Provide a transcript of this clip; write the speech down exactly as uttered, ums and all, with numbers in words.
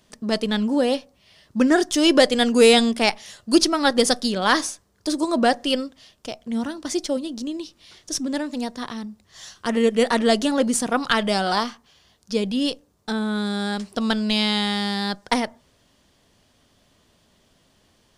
batinan gue. Bener cuy, batinan gue yang kayak gue cuma ngeliat dia sekilas, terus gue ngebatin kayak nih orang pasti cowoknya gini nih. Terus beneran kenyataan. Ada ada lagi yang lebih serem adalah jadi um, temennya eh